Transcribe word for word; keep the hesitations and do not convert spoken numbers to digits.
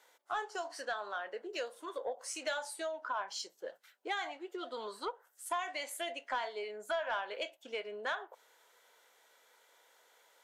Antioksidanlar da biliyorsunuz oksidasyon karşıtı. Yani vücudumuzu serbest radikallerin zararlı etkilerinden